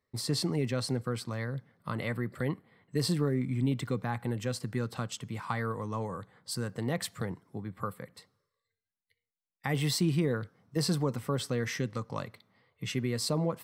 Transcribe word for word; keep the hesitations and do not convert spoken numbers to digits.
consistently adjusting the first layer on every print, this is where you need to go back and adjust the B O touch to be higher or lower so that the next print will be perfect. As you see here, this is what the first layer should look like. It should be a somewhat